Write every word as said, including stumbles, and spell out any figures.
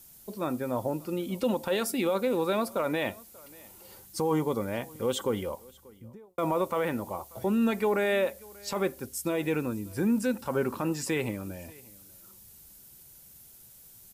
ことなんていうのは本当にいともたやすいわけでございますからね。そういうことね。よしこいよ。まだ食べへんのか。こんだけ俺喋って繋いでるのに全然食べる感じせえへんよね。